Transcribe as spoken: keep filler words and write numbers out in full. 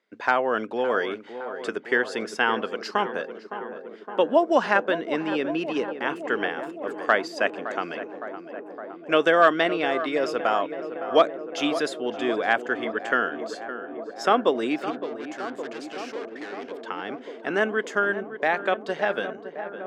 power and glory to the piercing sound of a trumpet. But what will happen in the immediate aftermath of Christ's second coming? You know, there are many ideas about what Jesus will do after he returns. Some believe he will return for just a short period of time and then return back up to heaven.